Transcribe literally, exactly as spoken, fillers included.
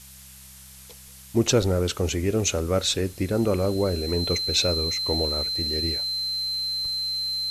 Muchas naves consiguieron salvarse tirando al agua elementos pesados como la artillería.